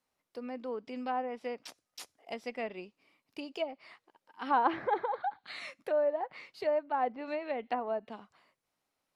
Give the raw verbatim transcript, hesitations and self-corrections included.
तो मैं दो तीन बार ऐसे ऐसे कर रही। ठीक है। हाँ। तो ना शोएब बाजू में ही बैठा हुआ था।